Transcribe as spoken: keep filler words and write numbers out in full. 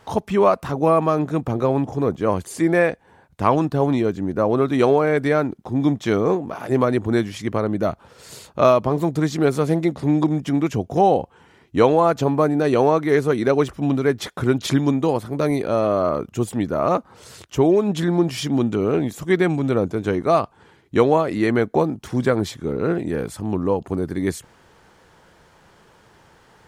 커피와 다과만큼 반가운 코너죠. 씬의 다운타운이 이어집니다. 오늘도 영화에 대한 궁금증 많이 많이 보내주시기 바랍니다. 아, 방송 들으시면서 생긴 궁금증도 좋고 영화 전반이나 영화계에서 일하고 싶은 분들의 그런 질문도 상당히 아, 좋습니다. 좋은 질문 주신 분들, 소개된 분들한테는 저희가 영화 예매권 두 장씩을 예, 선물로 보내드리겠습니다.